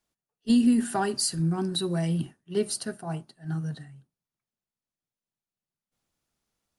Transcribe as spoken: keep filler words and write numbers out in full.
He who fights and runs away lives to fight another day.